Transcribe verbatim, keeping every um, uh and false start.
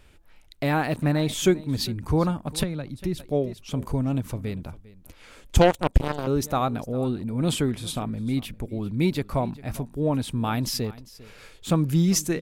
er, at man er i sync med sine kunder og taler i det sprog, som kunderne forventer. Torsten og Per lavede i starten af året en undersøgelse sammen med mediebureauet Mediacom af forbrugernes mindset, som viste,